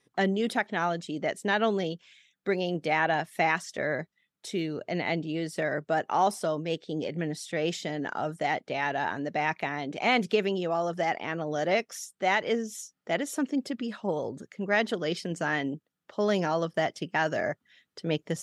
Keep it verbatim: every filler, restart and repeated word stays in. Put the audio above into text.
a new technology that's not only bringing data faster to an end user, but also making administration of that data on the back end and giving you all of that analytics, that is that is something to behold. Congratulations on pulling all of that together to make this